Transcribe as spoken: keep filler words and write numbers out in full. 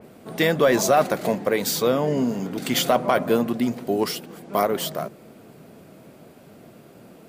Tendo a exata compreensão do que está pagando de imposto para o Estado.